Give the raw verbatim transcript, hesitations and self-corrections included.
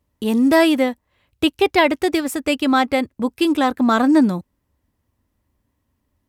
എന്തായിത്? Ticket അടുത്ത ദിവസത്തേക്ക് മാറ്റാൻ ബുക്കിംഗ് ക്ലാർക്ക് മറന്നെന്നോ?